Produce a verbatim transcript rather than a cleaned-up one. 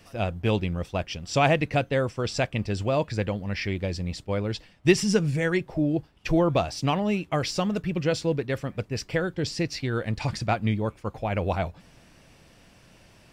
uh, building reflections. So I had to cut there for a second as well because I don't want to show you guys any spoilers. This is a very cool tour bus. Not only are some of the people dressed a little bit different, but this character sits here and talks about New York for quite a while.